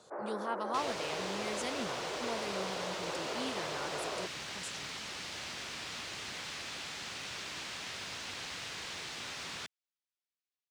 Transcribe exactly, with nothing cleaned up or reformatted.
You'll have a holiday on New Year's anyhow. Whether you'll have anything to eat or not is a different question.